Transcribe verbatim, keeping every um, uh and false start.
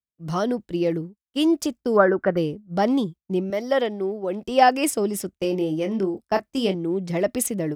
ಭಾನುಪ್ರಿಯಳು ಕಿಂಚಿತ್ತೂ ಅಳುಕದೆ ಬನ್ನಿ ನಿಮ್ಮೆಲ್ಲರನ್ನೂ ಒಂಟಿಯಾಗೇ ಸೋಲಿಸುತ್ತೇನೆ ಎಂದು ಕತ್ತಿಯನ್ನು ಝಳಪಿಸಿದಳು